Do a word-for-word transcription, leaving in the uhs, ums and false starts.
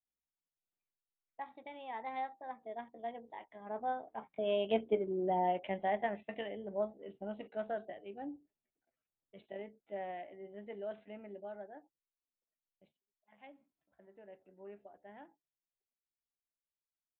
رحت تاني بعدها يا اسطى، رحت رحت الراجل بتاع الكهرباء، رحت جبت ال... كان ساعتها مش فاكر ايه اللي باظ، الفانوس اتكسر تقريبا. اشتريت آه، الازاز اللي هو الفريم اللي بره ده. اشتريت واحد وخليته يركبه لي في وقتها.